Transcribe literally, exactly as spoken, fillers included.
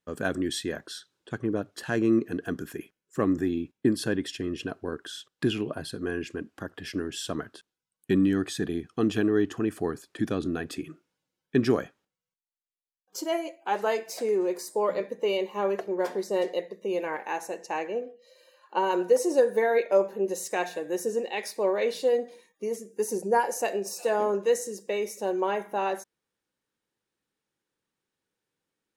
of Avenue C X, talking about tagging and empathy from the Insight Exchange Network's Digital Asset Management Practitioners Summit in New York City on January twenty-fourth, two thousand nineteen. Enjoy. Today, I'd like to explore empathy and how we can represent empathy in our asset tagging. Um, this is a very open discussion. This is an exploration. This, this is not set in stone. This is based on my thoughts.